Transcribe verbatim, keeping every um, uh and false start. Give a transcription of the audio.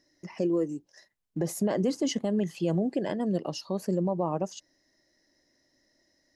حلوة دي. بس ما قدرتش اكمل فيها. ممكن انا من الاشخاص اللي ما بعرفش